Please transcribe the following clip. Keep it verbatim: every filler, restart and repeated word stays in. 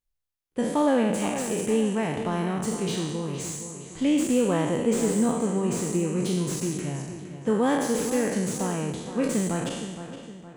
The following text is being read by an artificial voice. Please be aware that this is not the voice of the original speaker. The words were spirit-inspired, written by